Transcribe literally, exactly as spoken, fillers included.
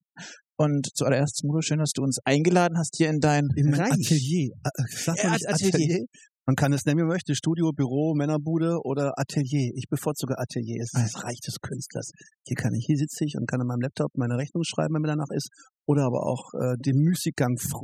Und zuallererst, Smudo, schön, dass du uns eingeladen hast hier in dein in mein Reich. Atelier. Sag mal nicht Atelier. Atelier. Man kann es nennen, wie man möchte. Studio, Büro, Männerbude oder Atelier. Ich bevorzuge Atelier. Es ist das Reich des Künstlers. Hier kann ich, hier sitze ich und kann an meinem Laptop meine Rechnung schreiben, wenn mir danach ist. Oder aber auch äh, den Müßiggang